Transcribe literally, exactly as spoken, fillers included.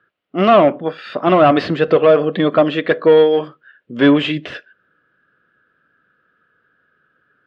No, ano, já myslím, že tohle je vhodný okamžik jako využít